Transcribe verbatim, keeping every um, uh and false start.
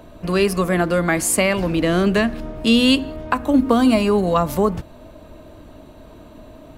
do ex-governador Marcelo Miranda, e acompanha aí o avô